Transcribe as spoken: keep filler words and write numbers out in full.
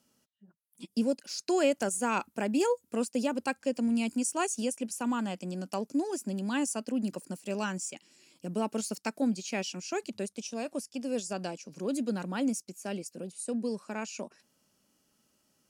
И вот что это за пробел, просто я бы так к этому не отнеслась, если бы сама на это не натолкнулась, нанимая сотрудников на фрилансе. Я была просто в таком дичайшем шоке, то есть ты человеку скидываешь задачу, вроде бы нормальный специалист, вроде все было хорошо.